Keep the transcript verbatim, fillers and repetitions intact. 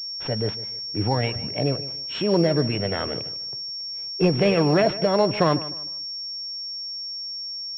said this before. Anyway, she will never be the nominee. If they arrest Donald Trump